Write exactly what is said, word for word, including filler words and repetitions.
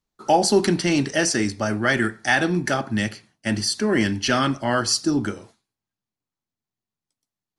Also contained essays by writer Adam Gopnik and historian John R. Stilgoe.